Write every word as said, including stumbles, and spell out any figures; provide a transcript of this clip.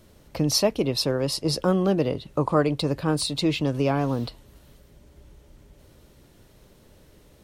Consecutive service is unlimited according to the constitution of the island.